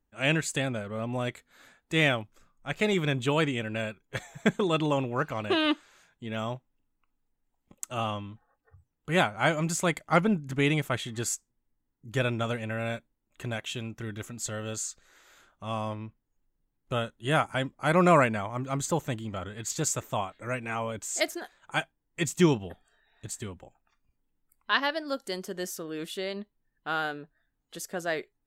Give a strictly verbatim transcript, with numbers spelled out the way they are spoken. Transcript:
I understand that, but I'm like, damn, I can't even enjoy the internet, let alone work on it, you know? Um, but yeah, I, I'm just like, I've been debating if I should just get another internet connection through a different service. Um, but yeah, I I don't know right now. I'm I'm still thinking about it. It's just a thought right now. It's it's not, I it's doable. It's doable. I haven't looked into this solution, um, just because I